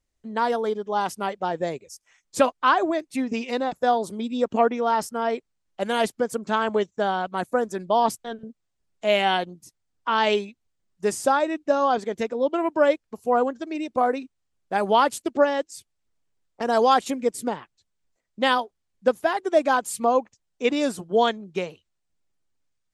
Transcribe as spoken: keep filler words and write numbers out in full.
annihilated last night by Vegas. So I went to the N F L's media party last night, and then I spent some time with uh, my friends in Boston, and I decided, though, I was going to take a little bit of a break before I went to the media party. I watched the Preds, and I watched them get smacked. Now, the fact that they got smoked, it is one game.